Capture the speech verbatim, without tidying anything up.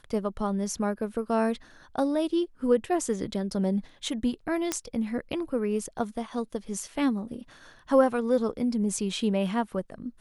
Upon this mark of regard, a lady who addresses a gentleman should be earnest in her inquiries of the health of his family, however little intimacy she may have with them.